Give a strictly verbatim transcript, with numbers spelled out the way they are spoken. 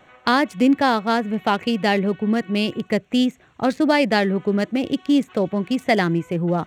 आज दिन का आगाज वफाकी दारुल हुकूमत में इकतीस और सूबाई दारुल हुकूमत में इक्कीस तोपों की सलामी से हुआ।